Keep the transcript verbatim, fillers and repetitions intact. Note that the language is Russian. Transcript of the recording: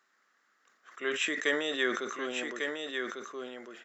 включи комедию какую нибудь